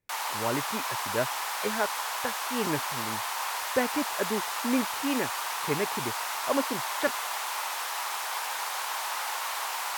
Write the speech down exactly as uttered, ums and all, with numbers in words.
Quality ꯑꯁꯤꯗ ꯑꯩꯍꯥꯛ ꯇꯁꯦꯡꯅ ꯁꯥꯎꯅꯤꯡꯉꯤ꯫ ꯄꯦꯀꯦꯖ ꯑꯗꯨ ꯅꯤꯡꯊꯤꯅ ꯁꯦꯟꯅꯈꯤꯗꯦ ꯑꯃꯁꯨꯡ ꯆꯞ